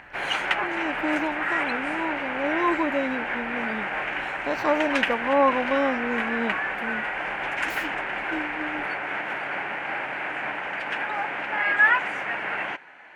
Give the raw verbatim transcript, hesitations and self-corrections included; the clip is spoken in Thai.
คือสงสารลูกแล้วลูกกูจะอยู่ยังไงแล้วเขาสนิทกับพ่อเขามากเลย